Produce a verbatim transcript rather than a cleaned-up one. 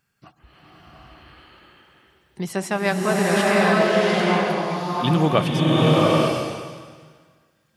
Mais ça servait à quoi de l'acheter à... Les nouveaux graphismes.